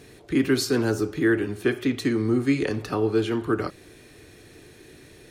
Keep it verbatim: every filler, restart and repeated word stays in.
Peterson has appeared in fifty-two movie and television productions.